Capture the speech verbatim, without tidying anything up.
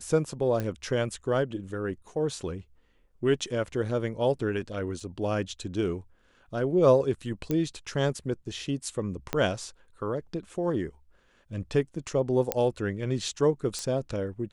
Sensible I have transcribed it very coarsely, which, after having altered it, I was obliged to do. I will, if you please to transmit the sheets from the press, correct it for you, and take the trouble of altering any stroke of satire which